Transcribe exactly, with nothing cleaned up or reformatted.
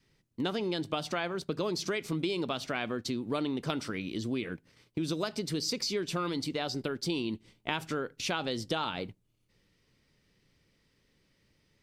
Nothing against bus drivers, but going straight from being a bus driver to running the country is weird. He was elected to a six-year term in two thousand thirteen after Chavez died.